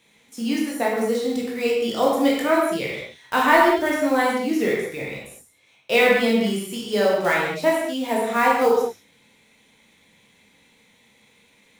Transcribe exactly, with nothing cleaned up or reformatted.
to use this acquisition to create the Ultimate Concierge, a highly personalized user experience. Airbnb's C E O Brian Chesky has high hopes